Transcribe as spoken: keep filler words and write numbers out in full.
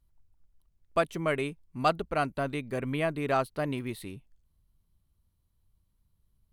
ਪਚਮੜੀ ਮੱਧ ਪ੍ਰਾਂਤਾਂ ਦੀ ਗਰਮੀਆਂ ਦੀ ਰਾਜਧਾਨੀ ਵੀ ਸੀ।